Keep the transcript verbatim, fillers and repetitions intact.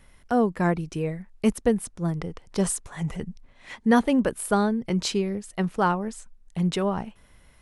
Oh, Guardy dear, it's been splendid, just splendid. Nothing but sun and cheers and flowers and joy.